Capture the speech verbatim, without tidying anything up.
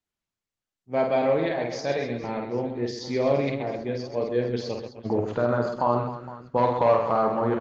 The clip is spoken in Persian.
و برای اکثر این مردم بسیاری هرگز قادر به سخن گفتن از آن با کارفرمای